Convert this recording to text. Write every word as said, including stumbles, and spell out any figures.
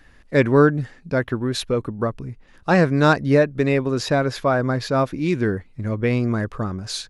Edward, Doctor Bruce spoke abruptly, I have not yet been able to satisfy myself either in obeying my promise.